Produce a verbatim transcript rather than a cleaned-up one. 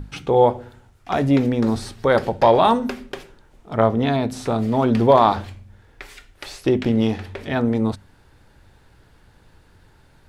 что один минус p пополам равняется ноль целых две десятых в степени n минус